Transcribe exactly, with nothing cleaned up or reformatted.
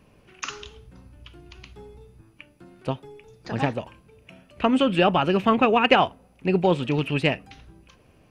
走，往下走。他们说只要把这个方块挖掉，那个 boss 就会出现。